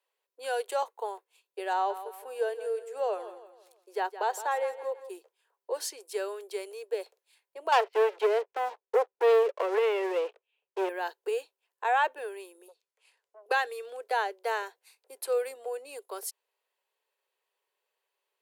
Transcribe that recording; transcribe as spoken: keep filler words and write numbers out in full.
Ní ọjọ́ kan, ìràwọ̀ funfun yọ ní ojú ọ̀run. Ìjàpá sáré gòkè, ó sì jẹ oúnjẹ níbẹ̀. Nígbà tí ó jẹ ẹ́ tán, ó pe ọ̀rẹ́ rẹ̀ èèrà pé, "Arábìnrin mi, gbá mi mú dáadáa nítorí mo ní nǹkan tí..."